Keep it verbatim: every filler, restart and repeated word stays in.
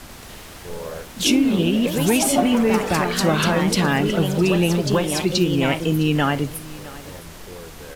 Julie recently moved back to her hometown of Wheeling, West Virginia in the United States.